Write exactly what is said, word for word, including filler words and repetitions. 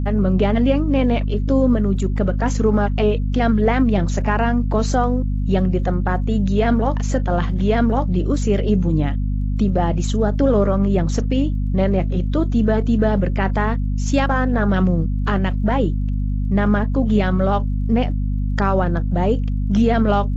dan menggandeng nenek itu menuju ke bekas rumah E Kiam Lam yang sekarang kosong, yang ditempati Giam Lok setelah Giam Lok diusir ibunya. Tiba di suatu lorong yang sepi, nenek itu tiba-tiba berkata, "Siapa namamu, anak baik?" "Namaku Giam Lok, Nek." "Kau anak baik, Giam Lok?"